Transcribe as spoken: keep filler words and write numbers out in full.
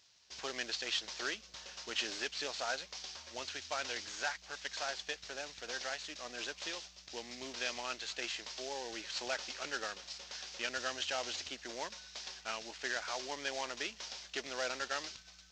put them into station three, which is zip seal sizing. Once we find their exact perfect size fit for them, for their dry suit on their zip seals, we'll move them on to station four where we select the undergarments. The undergarments job is to keep you warm. Uh, we'll figure out how warm they want to be, give them the right undergarment,